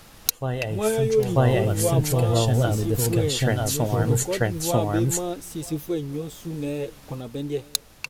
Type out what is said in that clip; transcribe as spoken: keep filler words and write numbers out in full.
Play a central, play a central role in the discussion transforms, transforms.